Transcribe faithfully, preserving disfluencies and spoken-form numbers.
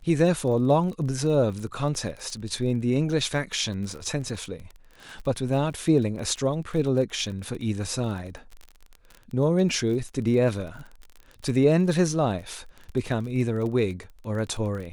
He therefore long observed the contest between the English factions attentively, but without feeling a strong predilection for either side. Nor in truth did he ever, to the end of his life, become either a Whig or a Tory.